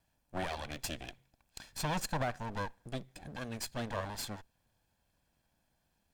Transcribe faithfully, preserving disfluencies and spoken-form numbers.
reality T V. So let's go back a little bit and explain to our listeners